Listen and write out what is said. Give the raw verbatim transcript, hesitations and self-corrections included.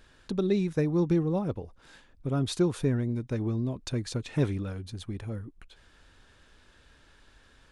to believe they will be reliable, but I'm still fearing that they will not take such heavy loads as we'd hoped.